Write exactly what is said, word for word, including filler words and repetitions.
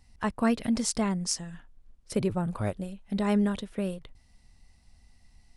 "I quite understand, sir," said Yvonne quietly, "and I am not afraid."